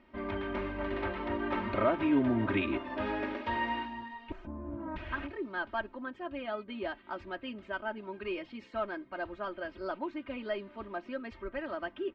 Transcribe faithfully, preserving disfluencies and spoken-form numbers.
Ràdio Montgrí. En ritme, per començar bé el dia, els matins a Ràdio Montgrí, així sonen per a vosaltres la música i la informació més propera, la d'aquí,